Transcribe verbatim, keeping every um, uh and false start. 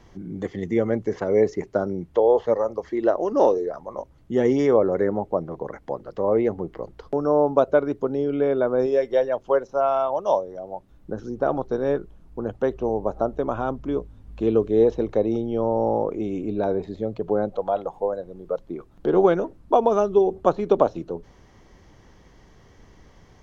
definitivamente saber si están todos cerrando fila o no, digamos, ¿no? Y ahí evaluaremos cuando corresponda. Todavía es muy pronto. Uno va a estar disponible en la medida que haya fuerza o no, digamos. Necesitamos tener un espectro bastante más amplio que lo que es el cariño y, y la decisión que puedan tomar los jóvenes de mi partido. Pero bueno, vamos dando pasito a pasito.